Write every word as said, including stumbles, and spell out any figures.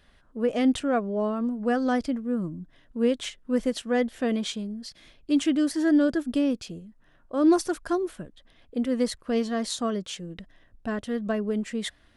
We enter a warm, well-lighted room, which, with its red furnishings, introduces a note of gaiety, almost of comfort, into this quasi-solitude, battered by wintry